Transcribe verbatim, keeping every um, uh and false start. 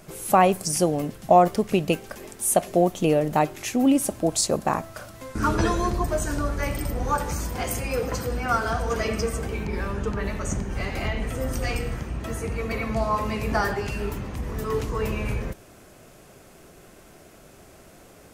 five zone orthopedic support layer that truly supports your back. हम लोगों को पसंद होता है कि बहुत ऐसे उछलने वाला हो, लाइक जैसे कि जो मैंने पसंद किया है, एंड दिस इज लाइक जैसे कि मेरी मॉम, मेरी दादी लोगों को ये